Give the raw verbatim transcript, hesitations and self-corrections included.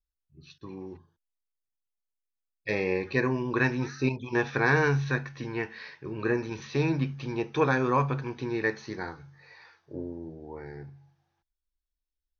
Isto, é, que era um grande incêndio na França, que tinha um grande incêndio, que tinha toda a Europa que não tinha eletricidade. O, eh,